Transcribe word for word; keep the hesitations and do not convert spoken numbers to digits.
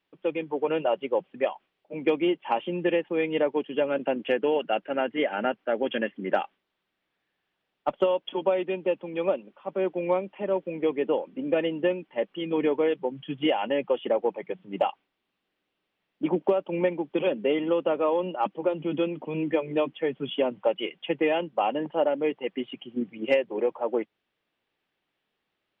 적인 보고는 아직 없으며 공격이 자신들의 소행이라고 주장한 단체도 나타나지 않았다고 전했습니다. 앞서 조 바이든 대통령은 카불 공항 테러 공격에도 민간인 등 대피 노력을 멈추지 않을 것이라고 밝혔습니다. 미국과 동맹국들은 내일로 다가온 아프간 주둔 군 병력 철수 시한까지 최대한 많은 사람을 대피시키기 위해 노력하고 있습니다.